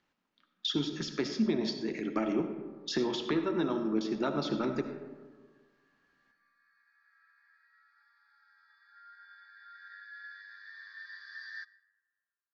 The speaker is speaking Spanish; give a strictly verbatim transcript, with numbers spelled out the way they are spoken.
Sus especímenes de herbario se hospedan en la Universidad Nacional de